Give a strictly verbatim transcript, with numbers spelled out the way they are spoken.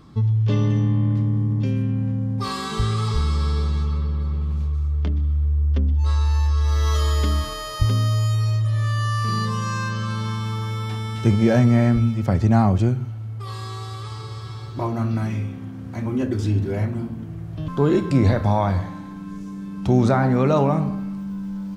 Tình nghĩa anh em thì phải thế nào chứ? Bao năm nay anh có nhận được gì từ em đâu. Tôi ích kỷ hẹp hòi, thù dai nhớ lâu lắm.